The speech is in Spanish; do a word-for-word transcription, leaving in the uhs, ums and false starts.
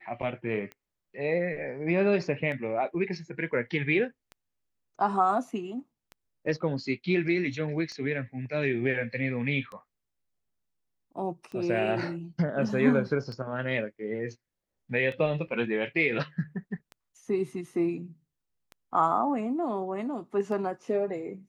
aparte, eh, yo doy este ejemplo. ¿Ubicas esta película Kill Bill? Ajá, sí. Es como si Kill Bill y John Wick se hubieran juntado y hubieran tenido un hijo. Ok. O sea, hasta yo lo expreso de esta manera, que es medio tonto, pero es divertido. Sí, sí, sí. Ah, bueno, bueno, pues suena chévere.